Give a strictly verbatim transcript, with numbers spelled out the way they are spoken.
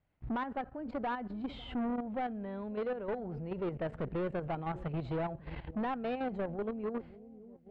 Mas a quantidade de chuva não melhorou os níveis das represas da nossa região. Na média, o volume